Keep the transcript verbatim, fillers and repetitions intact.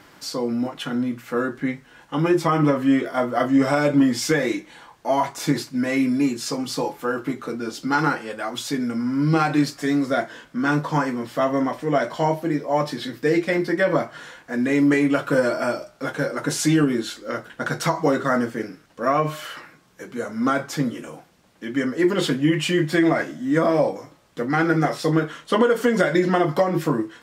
so much I need therapy. How many times have you have, have you heard me say artists may need some sort of therapy? Because there's man out here that I've seen the maddest things that man can't even fathom. I feel like half of these artists, if they came together and they made like a, a like a like a series, like, like a Top Boy kind of thing, bruv, it'd be a mad thing, you know. It'd be a, even just a YouTube thing, like, yo, the man and that some of some of the things that these men have gone through.